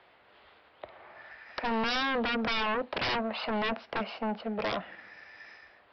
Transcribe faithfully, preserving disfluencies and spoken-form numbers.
Канал «Доброе утро», восемнадцатое сентября.